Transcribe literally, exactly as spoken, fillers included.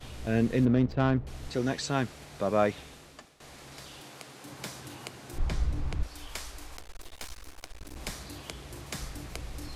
And in the meantime, till next time, bye bye.